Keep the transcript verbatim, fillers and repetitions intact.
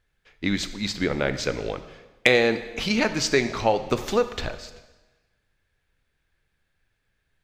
He was he used to be on ninety-seven point one. And he had this thing called the flip test.